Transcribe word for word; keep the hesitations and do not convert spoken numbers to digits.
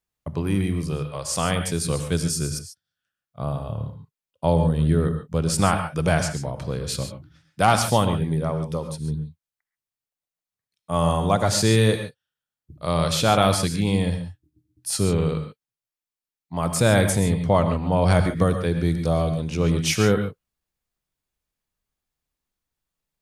I believe he was a, a scientist or a physicist um, over in Europe, but it's not the basketball player. So that's funny to me. That was dope to me. Um, like I said, uh, shout outs again to my tag team partner, Mo. Happy birthday, big dog. Enjoy your trip.